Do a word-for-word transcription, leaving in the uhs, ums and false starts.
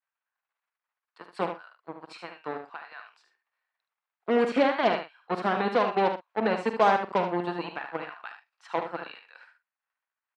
就中了五千多块这样子。五千欸，我从来没中过，我每次挂在公布就是一百或两百，超可怜的。